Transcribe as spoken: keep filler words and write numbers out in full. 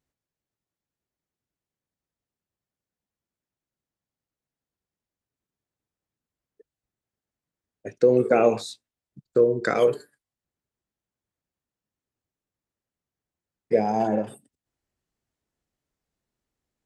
Es todo un caos, todo un caos. Claro.